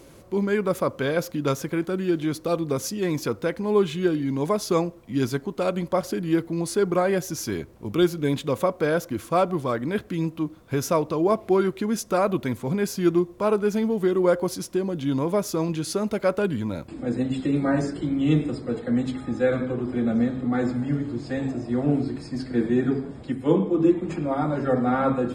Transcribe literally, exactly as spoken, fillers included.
Por meio da FAPESC e da Secretaria de Estado da Ciência, Tecnologia e Inovação e executado em parceria com o Sebrae S C. O presidente da FAPESC, Fábio Wagner Pinto, ressalta o apoio que o Estado tem fornecido para desenvolver o ecossistema de inovação de Santa Catarina. Mas a gente tem mais quinhentas praticamente que fizeram todo o treinamento, mais mil e duzentas e onze que se inscreveram, que vão poder continuar na jornada de